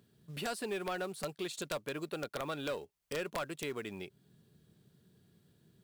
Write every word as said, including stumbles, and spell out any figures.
అభ్యాస నిర్మాణం సంక్లిష్టత పెరుగుతున్న క్రమంలో ఏర్పాటు చేయబడింది.